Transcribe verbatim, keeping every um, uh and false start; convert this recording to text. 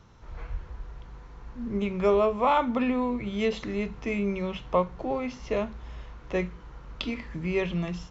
не голова блю если ты не успокойся таких верности